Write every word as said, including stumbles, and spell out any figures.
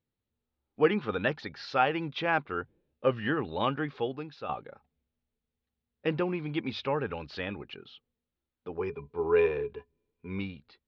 waiting for the next exciting chapter of your laundry folding saga. And don't even get me started on sandwiches. The way the bread, meat,